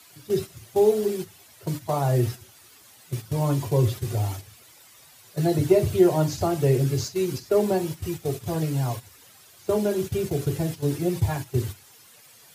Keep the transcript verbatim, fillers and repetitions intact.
just fully comprised of drawing close to God. And then to get here on Sunday and to see so many people turning out, so many people potentially impacted